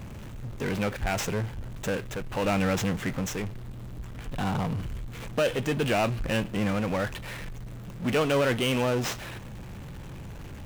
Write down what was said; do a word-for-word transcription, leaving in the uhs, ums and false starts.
there was no capacitor to, to pull down the resonant frequency. Um, but it did the job, and you know, and it worked. We don't know what our gain was.